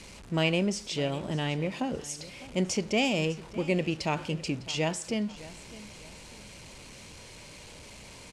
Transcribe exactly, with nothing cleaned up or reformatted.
My name is Jill and I am your host. And today we're going to be talking to Justin